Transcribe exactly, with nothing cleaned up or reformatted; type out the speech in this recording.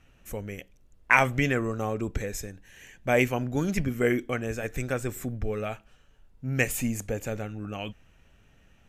for me. I've been a Ronaldo person. But if I'm going to be very honest, I think as a footballer, Messi is better than Ronaldo.